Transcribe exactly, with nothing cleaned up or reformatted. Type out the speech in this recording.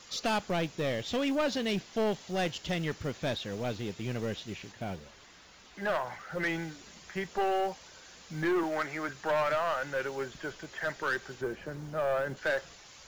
Stop right there. So he wasn't a full-fledged tenured professor, was he, at the University of Chicago? No. I mean, people knew when he was brought on that it was just a temporary position. Uh, in fact,